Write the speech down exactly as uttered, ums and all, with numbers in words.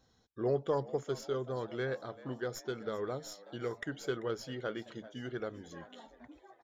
Longtemps professeur d'anglais à Plougastel Daoulas, il occupe ses loisirs à l'écriture et la musique.